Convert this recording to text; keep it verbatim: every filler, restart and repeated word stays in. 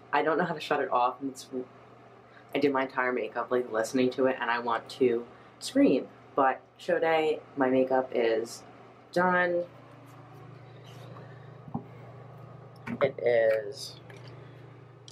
I don't know how to shut it off, and it's, I did my entire makeup like listening to it, and I want to scream. But show day, my makeup is done. It is